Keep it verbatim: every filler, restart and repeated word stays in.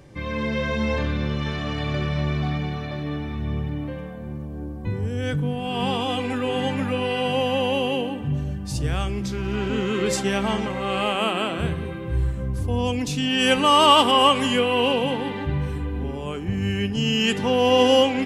月光融融，相知相爱，风起浪涌，我与你同